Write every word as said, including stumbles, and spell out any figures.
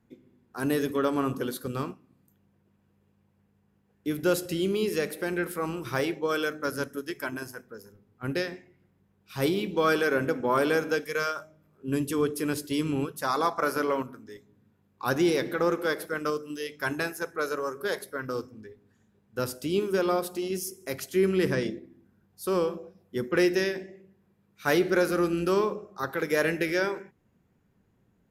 అనేది కూడా మనం తెలుసుకుందాం. If the steam is expanded from high boiler pressure to the condenser pressure, అంటే హై బాయిలర్ అంటే బాయిలర్ దగ్గర నుంచి వచ్చిన స్టీము చాలా ప్రెజర్లో ఉంటుంది, అది ఎక్కడి వరకు ఎక్స్పాండ్ అవుతుంది, కండెన్సర్ ప్రెజర్ వరకు ఎక్స్పాండ్ అవుతుంది. The steam velocity is extremely high. So ఎప్పుడైతే హై ప్రెజర్ ఉందో అక్కడ గ్యారంటీగా